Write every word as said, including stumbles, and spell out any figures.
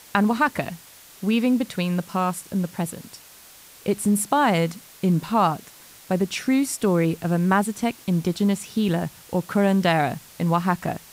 and Oaxaca, weaving between the past and the present. It's inspired, in part, by the true story of a Mazatec indigenous healer or curandera in Oaxaca